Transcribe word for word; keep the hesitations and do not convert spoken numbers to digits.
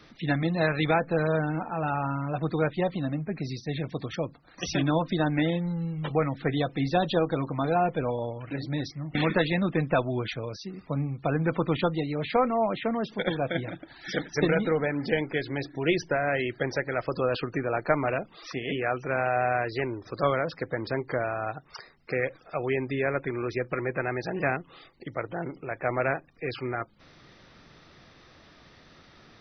Finalment he arribat a la, a la fotografia finalment perquè existeix el Photoshop. Si no, finalment, bueno, faria paisatge, que és el que m'agrada, però res més, no? I molta gent ho té tabú, això. Sí? Quan parlem de Photoshop ja diu, això no, això no és fotografia. Sempre Teni... trobem gent que és més purista i pensa que la foto ha de sortir de la càmera, sí. I altra gent, fotògrafs, que pensen que que avui en dia la tecnologia et permet anar més enllà i, per tant, la càmera és una